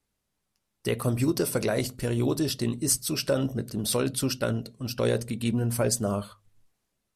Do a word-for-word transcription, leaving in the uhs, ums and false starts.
Der Computer vergleicht periodisch den Ist-Zustand mit dem Soll-Zustand und steuert gegebenenfalls nach.